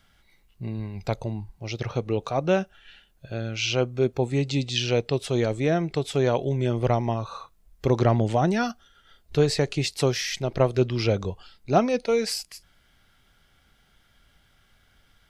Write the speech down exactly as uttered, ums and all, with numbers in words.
taką może trochę blokadę, żeby powiedzieć, że to, co ja wiem, to, co ja umiem w ramach programowania, to jest jakieś coś naprawdę dużego. Dla mnie to jest